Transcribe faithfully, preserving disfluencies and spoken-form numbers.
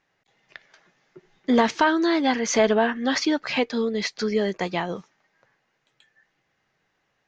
La fauna de la reserva no ha sido objeto de un estudio detallado.